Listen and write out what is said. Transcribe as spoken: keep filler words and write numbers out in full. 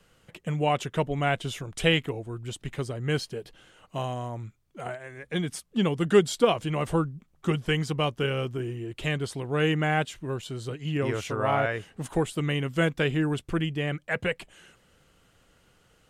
and watch a couple matches from TakeOver just because I missed it. Um, I, and it's, you know, the good stuff. You know, I've heard good things about the the Candice LeRae match versus uh, Io, Io Shirai. Shirai. Of course, the main event I hear was pretty damn epic.